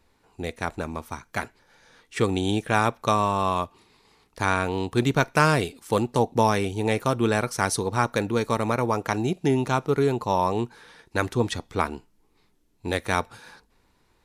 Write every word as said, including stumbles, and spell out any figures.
นะครับนำมาฝากกันช่วงนี้ครับก็ทางพื้นที่ภาคใต้ฝนตกบ่อยยังไงก็ดูแลรักษาสุขภาพกันด้วยก็ระมัดระวังกันนิดนึงครับเรื่องของน้ำท่วมฉับพลันนะครับ